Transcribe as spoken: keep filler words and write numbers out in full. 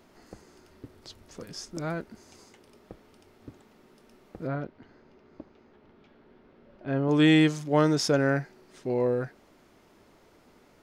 Let's place that. That. And we'll leave one in the center for